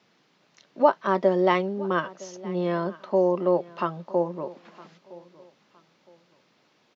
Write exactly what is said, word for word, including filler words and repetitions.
what are the landmarks near Telok Paku Road